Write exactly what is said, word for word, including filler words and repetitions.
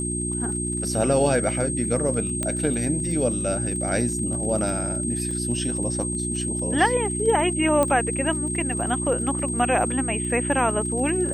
بس هل هو هيبقى حابب يجرب الاكل الهندي ولا هيبقى عايز ان هو انا نفسي في سوشي خلاص هاكل سوشي لا وخلاص؟ يا سيدي عادي، هو بعد كده ممكن نبقى ناخد نخرج مرة قبل ما يسافر على طول،